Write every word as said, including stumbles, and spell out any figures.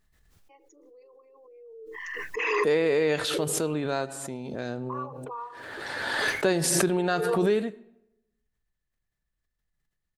É tudo eu, eu, eu. É, é a responsabilidade, sim. Um, tens determinado poder